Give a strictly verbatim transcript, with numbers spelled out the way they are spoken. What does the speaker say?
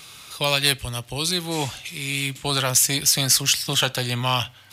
Hvala lijepo na pozivu i pozdrav svim slušateljima